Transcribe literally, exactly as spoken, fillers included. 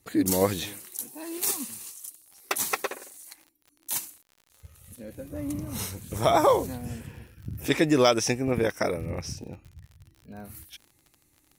Que morde. Essa daí, ó. Essa daí, ó. Uau! Não. Fica de lado assim que não vê a cara não, assim, ó. Não.